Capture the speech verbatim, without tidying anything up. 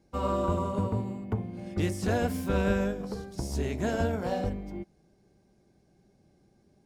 Oh, it's her first cigarette.